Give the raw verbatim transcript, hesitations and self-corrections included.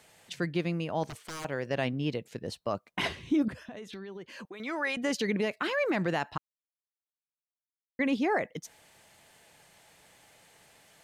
for giving me all the fodder that I needed for this book. You guys really, when you read this, you're going to be like, I remember that. You're going to hear it. It's